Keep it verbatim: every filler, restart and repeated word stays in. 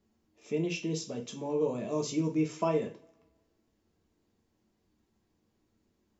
Finish this by tomorrow or else you'll be fired.